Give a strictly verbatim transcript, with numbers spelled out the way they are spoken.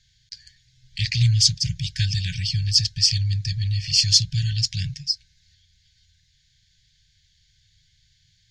El clima subtropical de la región es especialmente beneficioso para las plantas.